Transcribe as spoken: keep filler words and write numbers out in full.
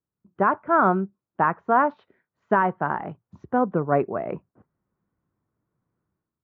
dot com backslash sci-fi, spelled the right way.